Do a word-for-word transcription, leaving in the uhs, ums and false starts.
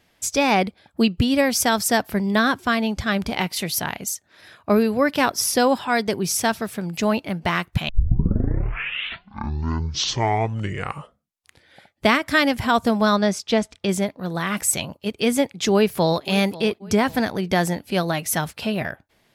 Instead, we beat ourselves up for not finding time to exercise, or we work out so hard that we suffer from joint and back pain. Insomnia. That kind of health and wellness just isn't relaxing. It isn't joyful, and it definitely doesn't feel like self-care.